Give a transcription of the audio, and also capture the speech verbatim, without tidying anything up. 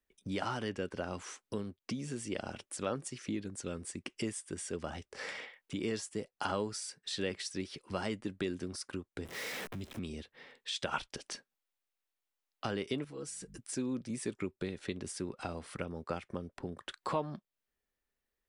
Jahre da drauf und dieses Jahr zwanzig vierundzwanzig ist es soweit. Die erste Aus-Weiterbildungsgruppe mit mir startet. Alle Infos zu dieser Gruppe findest du auf ramon gartmann punkt com